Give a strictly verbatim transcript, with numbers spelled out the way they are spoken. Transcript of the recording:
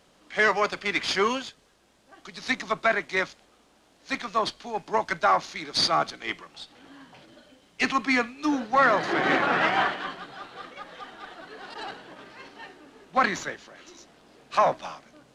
A pair of orthopedic shoes? Could you think of a better gift? Think of those poor, broken-down feet of Sergeant Abrams. It'll be a new world for him. What do you say, Francis? How about it?